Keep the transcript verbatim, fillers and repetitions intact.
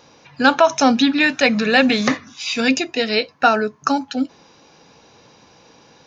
L'importante bibliothèque de l'abbaye fut récupérée par le canton.